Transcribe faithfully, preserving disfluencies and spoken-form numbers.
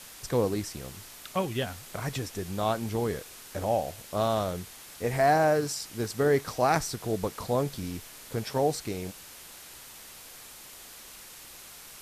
Disco Elysium. Oh, yeah. I just did not enjoy it at all. Um, it has this very classical but clunky control scheme.